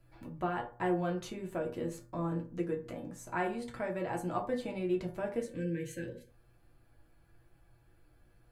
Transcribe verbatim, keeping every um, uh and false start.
but I want to focus on the good things. I used COVID as an opportunity to focus on myself.